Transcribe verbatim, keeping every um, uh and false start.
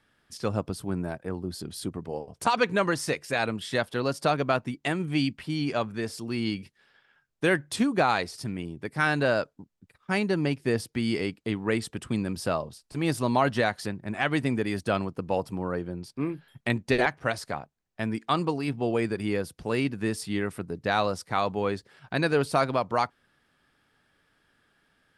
still help us win that elusive Super Bowl. Topic number six, Adam Schefter. Let's talk about the M V P of this league. There are two guys to me that kind of kind of make this be a, a race between themselves. To me, it's Lamar Jackson and everything that he has done with the Baltimore Ravens, mm. and Dak Prescott and the unbelievable way that he has played this year for the Dallas Cowboys. I know there was talk about Brock